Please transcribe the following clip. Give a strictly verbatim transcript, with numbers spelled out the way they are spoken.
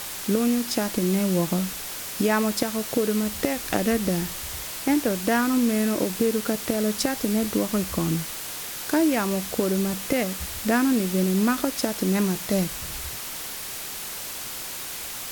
lonyo chatine woko. Yamo chako kodo matek adada. Ento dano meno obedo ka telo chatine dwoko i kono. Ka yamo kodo matek, dano ni bene mako chatine matek.